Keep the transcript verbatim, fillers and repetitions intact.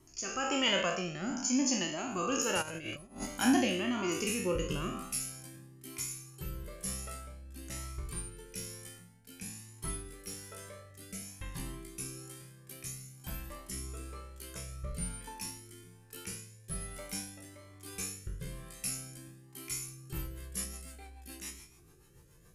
சப்பாத்தி மேலே பார்த்தீங்கன்னா சின்ன சின்னதாக பபிள்ஸ் வர ஆரம்பிக்கும். அந்த டைமில் நம்ம இதை திருப்பி போட்டுக்கலாம்.